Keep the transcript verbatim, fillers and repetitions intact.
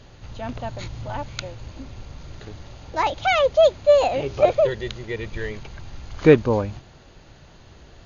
jumped up and slapped her. Okay. Like, hey, take this! Hey, Buster, did you get a drink? Good boy.